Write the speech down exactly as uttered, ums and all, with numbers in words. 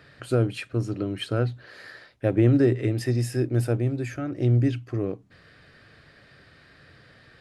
Güzel bir çip hazırlamışlar. Ya benim de M serisi, mesela benim de şu an M bir Pro